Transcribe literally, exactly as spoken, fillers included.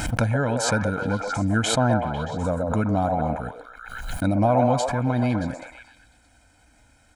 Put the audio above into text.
But the herald said that it looked a mere signboard without a good motto under it, and the motto must have my name in it.